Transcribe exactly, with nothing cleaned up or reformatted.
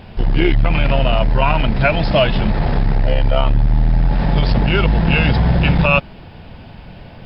View coming in on a Brahman cattle station, and um, there was some beautiful views in past